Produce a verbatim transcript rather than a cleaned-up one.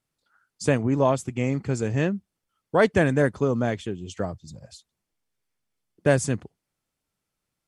saying we lost the game because of him, right then and there, Khalil Mack should have just dropped his ass. That simple.